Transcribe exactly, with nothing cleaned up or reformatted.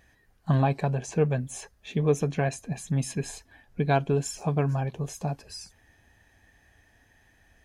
Unlike other servants, she was addressed as Missus regardless of her marital status.